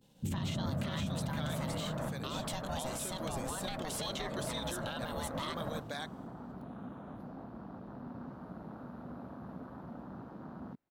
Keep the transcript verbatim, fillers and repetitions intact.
Fascial kind, start to finish. Start to finish. All took was All a simple, was a simple one-day procedure, one procedure and I was on my way back.